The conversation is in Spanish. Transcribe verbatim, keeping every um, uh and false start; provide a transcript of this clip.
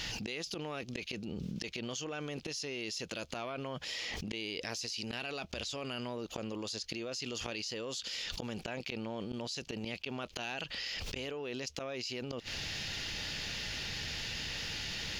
de esto, ¿no? De que, de que no solamente se, se trataba, ¿no?, de asesinar a la persona, ¿no? Cuando los escribas y los fariseos comentaban que no, no se tenía que matar, pero él estaba diciendo